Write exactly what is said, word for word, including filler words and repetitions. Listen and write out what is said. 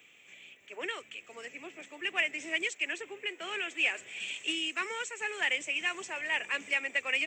que bueno, que como decimos, pues cumple cuarenta y seis años, que no se cumplen todos los días. Y vamos a saludar, enseguida vamos a hablar ampliamente con ellos.